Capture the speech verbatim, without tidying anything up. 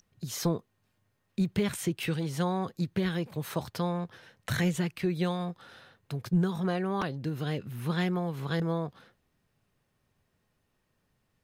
ils sont hyper sécurisants, hyper réconfortants, très accueillants. Donc normalement, elle devrait vraiment, vraiment